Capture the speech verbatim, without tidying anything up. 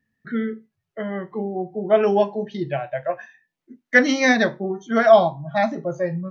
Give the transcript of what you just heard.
คือเออกูกูก็รู้ว่ากูผิดอ่ะแต่ก็ก็นี่ไงเดี๋ยวกูช่วยออก ห้าสิบเปอร์เซ็นต์